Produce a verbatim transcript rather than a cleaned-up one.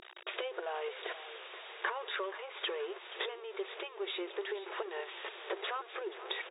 Stabilized. Cultural history clearly distinguishes between fullness, the plant fruit,